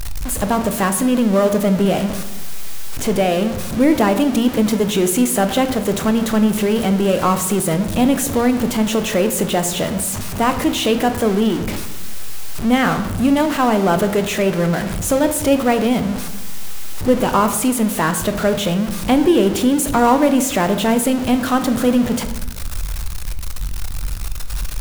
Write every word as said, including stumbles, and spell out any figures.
About the fascinating world of N B A. Today, we're diving deep into the juicy subject of the twenty twenty-three N B A offseason and exploring potential trade suggestions that could shake up the league. Now, you know how I love a good trade rumor, so let's dig right in. With the offseason fast approaching, N B A teams are already strategizing and contemplating potential